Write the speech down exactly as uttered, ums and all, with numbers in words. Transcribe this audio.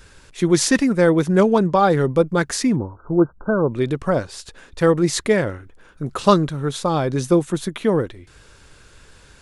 She was sitting there with no one by her but Maximo, who was terribly depressed, terribly scared, and clung to her side as though for security.